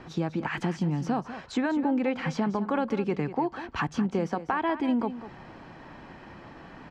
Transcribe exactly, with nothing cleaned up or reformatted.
기압이 낮아지면서 주변 공기를 다시 한번 끌어들이게 되고 받침대에서 빨아들인 것